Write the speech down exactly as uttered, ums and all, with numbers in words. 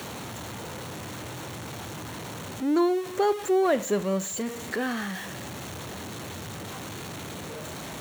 Ну, попользовался-ка.